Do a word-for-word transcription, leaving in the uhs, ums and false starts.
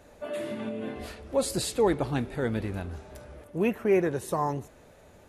What's the story behind Pyramidi then? We created a song